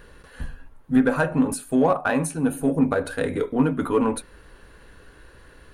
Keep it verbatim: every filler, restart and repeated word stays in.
Wir behalten uns vor, einzelne Forenbeiträge ohne Begründung zu